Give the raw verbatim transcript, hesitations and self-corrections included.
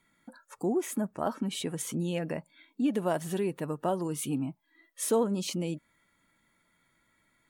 вкусно пахнущего снега, едва взрытого полозьями, солнечной